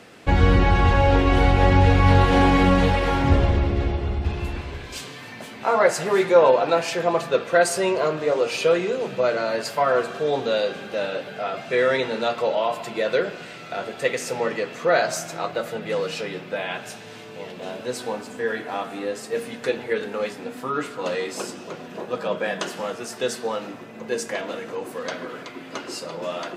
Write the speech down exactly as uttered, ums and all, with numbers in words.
Alright, so here we go. I'm not sure how much of the pressing I'm going to be able to show you, but uh, as far as pulling the, the uh, bearing and the knuckle off together uh, to take it somewhere to get pressed, I'll definitely be able to show you that. And uh, this one's very obvious. If you couldn't hear the noise in the first place, look how bad this one is. This, this one, this guy let it go forever. So uh,